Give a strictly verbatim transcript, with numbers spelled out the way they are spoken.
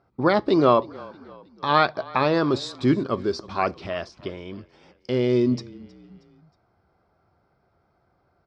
Wrapping up, I I am a student of this podcast game, and